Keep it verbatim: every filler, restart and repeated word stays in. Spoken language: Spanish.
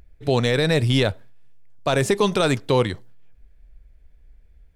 poner energía. Parece contradictorio.